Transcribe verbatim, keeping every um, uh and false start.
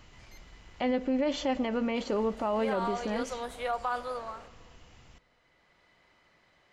And the previous chef never managed to overpower your business. 有什么需要帮助的吗？